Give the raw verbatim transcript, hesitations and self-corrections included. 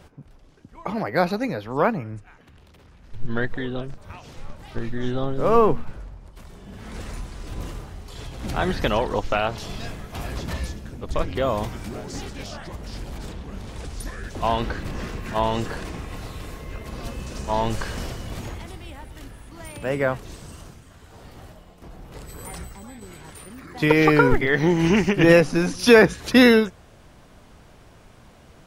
Oh my gosh, I think that's running. Mercury's on. Mercury's on. Oh. I'm just gonna ult real fast. But fuck y'all. Onk. Onk. Onk. There you go. Dude, this is just too